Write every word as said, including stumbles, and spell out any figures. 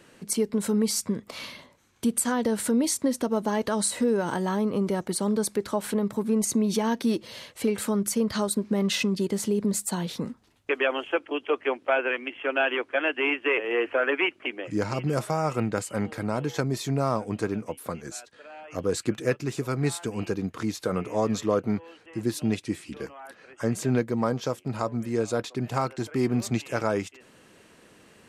Vermissten. Die Zahl der Vermissten ist aber weitaus höher. Allein in der besonders betroffenen Provinz Miyagi fehlt von zehntausend Menschen jedes Lebenszeichen. Wir haben erfahren, dass ein kanadischer Missionar unter den Opfern ist. Aber es gibt etliche Vermisste unter den Priestern und Ordensleuten. Wir wissen nicht, wie viele. Einzelne Gemeinschaften haben wir seit dem Tag des Bebens nicht erreicht.